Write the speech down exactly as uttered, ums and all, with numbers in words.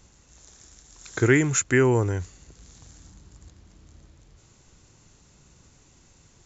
крым шпионы